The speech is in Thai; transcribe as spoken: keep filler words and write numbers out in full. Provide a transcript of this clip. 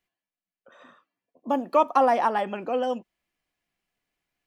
มันก็อะไร ๆ มันก็เริ่ม